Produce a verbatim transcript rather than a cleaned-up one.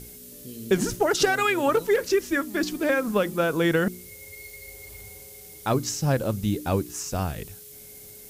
Is this foreshadowing? What if we actually see a fish with hands like that later? Outside of the outside.